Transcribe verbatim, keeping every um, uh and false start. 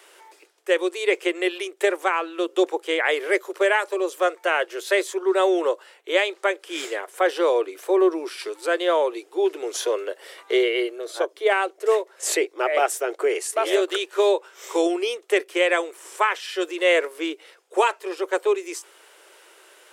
Devo dire che nell'intervallo, dopo che hai recuperato lo svantaggio, sei sull'uno a uno e hai in panchina Fagioli, Foloruscio, Zanioli, Gudmundsson e non so chi altro. Sì, ma eh, bastano questi. Io eh. dico, con un Inter che era un fascio di nervi, quattro giocatori di